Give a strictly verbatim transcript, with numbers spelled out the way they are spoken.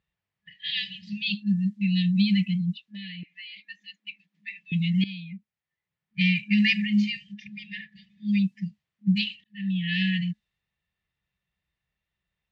Os micos assim, na vida que a gente faz, e as pessoas ficam com vergonha alheia. É, eu lembro de um que me marcou muito dentro da minha área,